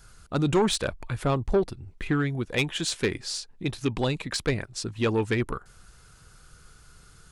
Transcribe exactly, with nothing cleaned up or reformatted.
On the doorstep I found Polton peering with anxious face into the blank expanse of yellow vapor.